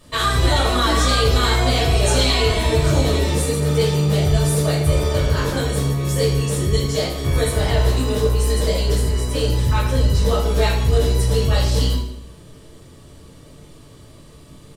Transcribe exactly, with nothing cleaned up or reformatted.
I cleaned you up and wrapped you in between my sheets.